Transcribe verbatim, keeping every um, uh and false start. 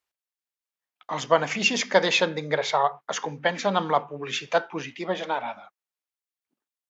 Els beneficis que deixen d'ingressar es compensen amb la publicitat positiva generada.